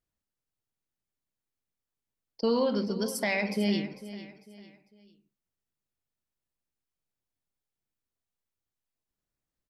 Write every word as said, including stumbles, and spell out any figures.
Tudo, tudo certo. E aí?